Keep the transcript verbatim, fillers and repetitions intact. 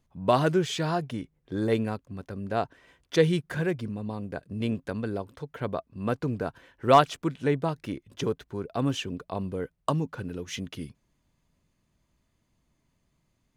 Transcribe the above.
ꯕꯍꯥꯗꯨꯔ ꯁꯥꯍꯒꯤ ꯂꯩꯉꯥꯛ ꯃꯇꯝꯗ ꯆꯍꯤ ꯈꯔꯒꯤ ꯃꯃꯥꯡꯗ ꯅꯤꯡꯇꯝꯕ ꯂꯥꯎꯊꯣꯛꯈ꯭ꯔꯕ ꯃꯇꯨꯡꯗ ꯔꯥꯖꯄꯨꯠ ꯂꯩꯕꯥꯛꯀꯤ ꯖꯣꯙꯄꯨꯔ ꯑꯃꯁꯨꯡ ꯑꯝꯕꯔ ꯑꯃꯨꯛ ꯍꯟꯅ ꯂꯧꯁꯤꯟꯈꯤ꯫